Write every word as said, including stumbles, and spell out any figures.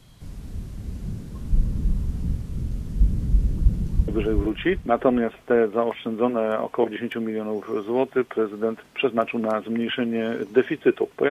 Wyżej wróci. Natomiast te zaoszczędzone około dziesięć milionów złotych prezydent przeznaczył na zmniejszenie deficytu.